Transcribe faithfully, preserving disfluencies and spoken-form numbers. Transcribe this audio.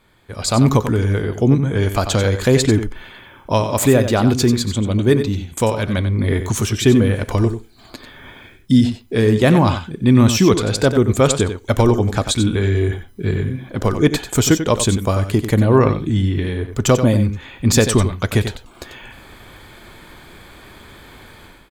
og sammenkoble rumfartøjer i kredsløb, og, og flere af de andre ting, som sådan var nødvendige for, at man øh, kunne få succes med Apollo. I øh, januar nitten syvogtres, der blev den første Apollo-rumkapsel, øh, øh, Apollo et, forsøgt opsendt fra Cape Canaveral i, øh, på toppen af en, en Saturn-raket.